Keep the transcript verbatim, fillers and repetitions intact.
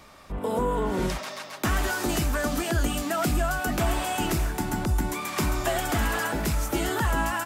Oh, I don't even really know your name, but I still have